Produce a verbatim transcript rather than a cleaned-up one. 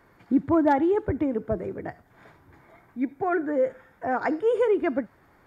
இப்போது அறியப்பட்டு இருப்பதை விட இப்பொழுது அங்கீகரிக்கப்பட்ட